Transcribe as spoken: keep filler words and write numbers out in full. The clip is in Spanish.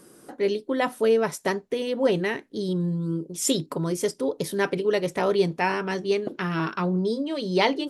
La película fue bastante buena y mm, sí, como dices tú, es una película que está orientada más bien a, a un niño y alguien